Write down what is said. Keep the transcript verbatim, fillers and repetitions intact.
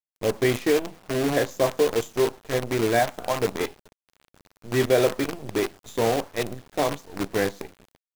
A patient who has suffered a stroke can be left on the bed, developing bed sore and comes depressing.